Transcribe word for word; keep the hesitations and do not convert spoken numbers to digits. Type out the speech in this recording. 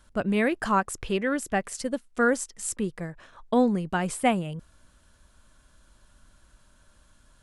But Mary Cox paid her respects to the first speaker only by saying,